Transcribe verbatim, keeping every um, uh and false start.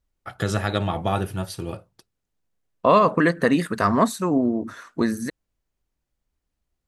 كذا حاجة مع بعض في نفس الوقت. اه، كل التاريخ بتاع مصر و... وازاي